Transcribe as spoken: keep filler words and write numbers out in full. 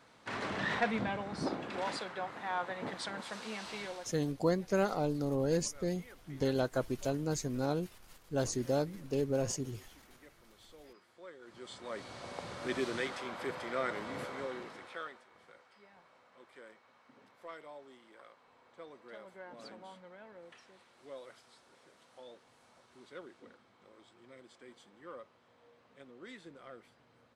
Se encuentra al noroeste de la capital nacional, la ciudad de Brasilia. Telegraphs along the railroads. Well, it's, it's all, it was everywhere. It was in the United States and Europe. And the reason our